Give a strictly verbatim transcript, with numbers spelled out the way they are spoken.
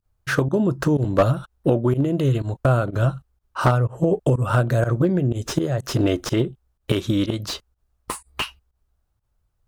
Omumaisho g'omutumba ogwine endeere mukaaga hariho oruhagara rw'eminekye ya kinekye ehiire gye.